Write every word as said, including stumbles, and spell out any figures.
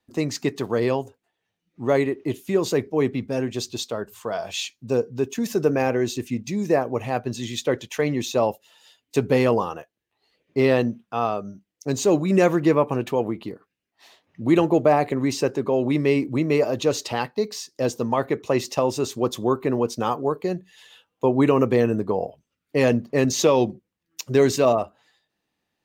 things get derailed, right? It, it feels like, boy, it'd be better just to start fresh. The, the truth of the matter is, if you do that, what happens is you start to train yourself to bail on it. And, um, and so we never give up on a twelve week year. We don't go back and reset the goal. We may, we may adjust tactics as the marketplace tells us what's working and what's not working, but we don't abandon the goal. And, and so there's a,